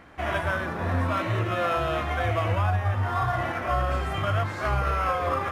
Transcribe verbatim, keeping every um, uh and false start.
care sunt în stadiul de evaluare. Sperăm ca